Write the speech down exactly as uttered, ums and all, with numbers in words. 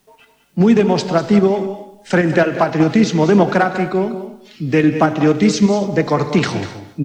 muy demostrativo frente al patriotismo democrático del patriotismo de cortijo.